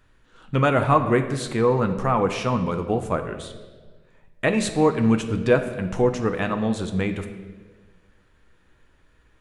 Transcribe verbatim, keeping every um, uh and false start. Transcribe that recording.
No matter how great the skill and prowess shown by the bullfighters, any sport in which the death and torture of animals is made to